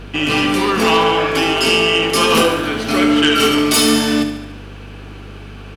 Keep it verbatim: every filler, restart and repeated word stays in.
We were on the eve of destruction.